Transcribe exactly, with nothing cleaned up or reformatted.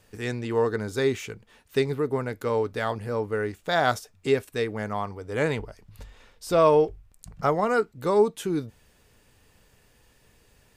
within the organization. Things were going to go downhill very fast if they went on with it anyway. So I want to go to